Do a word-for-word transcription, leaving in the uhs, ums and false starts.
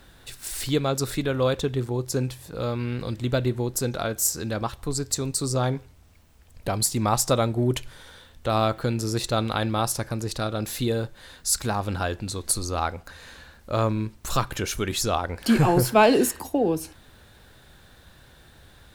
viermal so viele Leute devot sind ähm, und lieber devot sind, als in der Machtposition zu sein. Da haben es die Master dann gut. Da können sie sich dann, ein Master kann sich da dann vier Sklaven halten sozusagen. Ähm, praktisch, würde ich sagen. Die Auswahl ist groß.